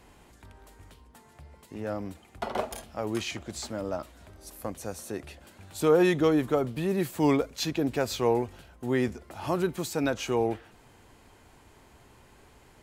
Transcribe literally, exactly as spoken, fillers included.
Yum. I wish you could smell that. It's fantastic. So here you go, you've got a beautiful chicken casserole with one hundred percent natural